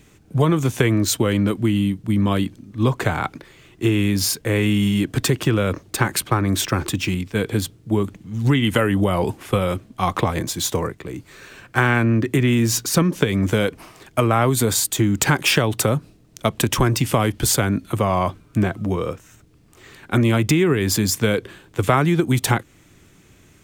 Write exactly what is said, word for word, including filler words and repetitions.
One of the things, Wayne, that we, we might look at is a particular tax planning strategy that has worked really very well for our clients historically. And it is something that allows us to tax shelter up to twenty-five percent of our net worth. And the idea is, is that the value that we've taxed